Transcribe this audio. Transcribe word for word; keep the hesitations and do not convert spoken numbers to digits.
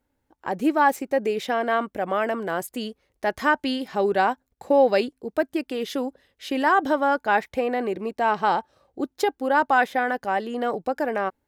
अधिवासितदेशानां प्रमाणं नास्ति, तथापि हौरा खोवै उपत्यकेषु शिलाभव काष्ठेन निर्मिताः उच्चपुरापाषाणकालीन उपकरणाः